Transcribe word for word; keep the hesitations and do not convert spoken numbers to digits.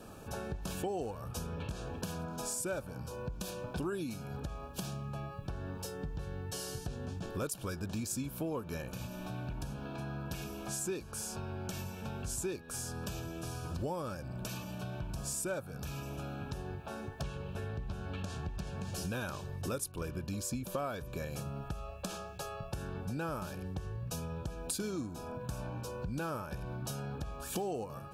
four, seven, three. Let's play the D C four game. Six, six, one, seven. Now, let's play the D C five game. Nine, two, nine, four.